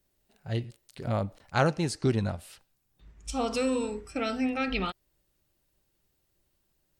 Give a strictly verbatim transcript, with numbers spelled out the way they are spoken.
I uh, I don't think it's good enough. 저도 그런 생각이 많아요.